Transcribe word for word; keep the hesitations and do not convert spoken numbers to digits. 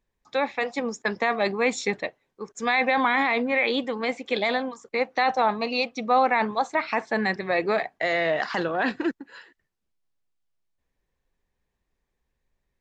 تحفة، انت مستمتعة بأجواء الشتاء وبتسمعي بقى معاها أمير عيد وماسك الآلة الموسيقية بتاعته وعمال يدي باور على المسرح، حاسة انها تبقى أجواء آه، حلوة.